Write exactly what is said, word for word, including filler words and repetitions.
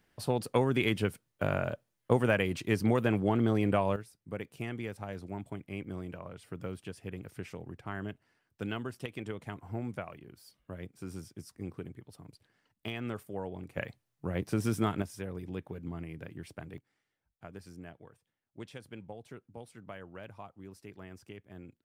households over the age of uh, over that age is more than one million dollars, but it can be as high as one point eight million dollars for those just hitting official retirement. The numbers take into account home values, right? So this is it's including people's homes and their four oh one K, right? So this is not necessarily liquid money that you're spending. Uh, this is net worth, which has been bolstered, bolstered by a red hot real estate landscape and